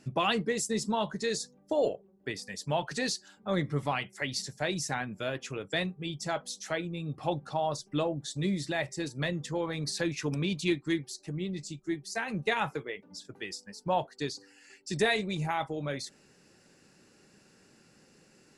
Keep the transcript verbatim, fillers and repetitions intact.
by business marketers for business marketers, and we provide face-to-face and virtual event meetups, training, podcasts, blogs, newsletters, mentoring, social media groups, community groups, and gatherings for business marketers. Today we have almost